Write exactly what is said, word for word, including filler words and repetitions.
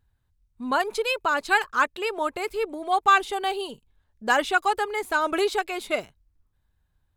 મંચની પાછળ આટલી મોટેથી બૂમો પાડશો નહીં. દર્શકો તમને સાંભળી શકે છે.